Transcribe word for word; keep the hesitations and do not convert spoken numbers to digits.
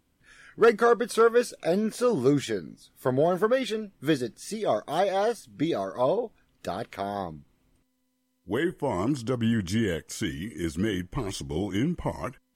Red Carpet Service and Solutions. For more information, visit crisbro dot com. Wave Farms W G X C is made possible in part